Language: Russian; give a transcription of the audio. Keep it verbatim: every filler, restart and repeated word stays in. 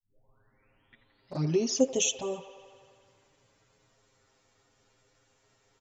Алиса, ты что?